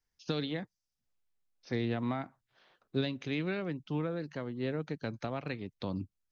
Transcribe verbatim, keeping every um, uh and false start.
Historia se llama La increíble aventura del caballero que cantaba reggaetón.